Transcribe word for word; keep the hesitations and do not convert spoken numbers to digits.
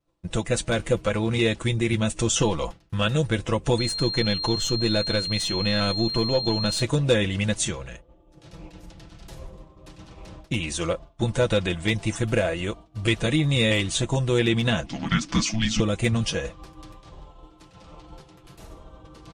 Casper Capparoni è quindi rimasto solo, ma non per troppo visto che nel corso della trasmissione ha avuto luogo una seconda eliminazione. Isola, puntata del venti febbraio, Bettarini è il secondo eliminato, resta sull'isola che non c'è.